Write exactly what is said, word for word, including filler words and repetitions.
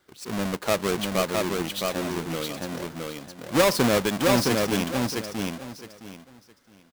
And then the coverage then probably, the coverage probably tens of millions, tens of millions more. We also know that in twenty sixteen,